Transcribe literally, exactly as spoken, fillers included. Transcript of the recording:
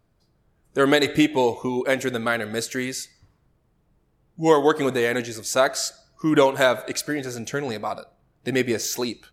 There are many people who enter the minor mysteries, who are working with the energies of sex, who don't have experiences internally about it. They may be asleep.